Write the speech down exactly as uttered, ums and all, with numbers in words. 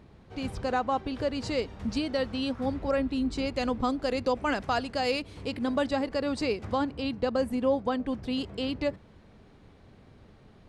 Test કરાવવા appeal કરી છે। જે દર્દી હોમ ક્વોરન્ટીન છે તેનો ભંગ કરે તો પણ પાલિકાએ એક નંબર જાહેર કર્યો છે one eight double zero one two three eight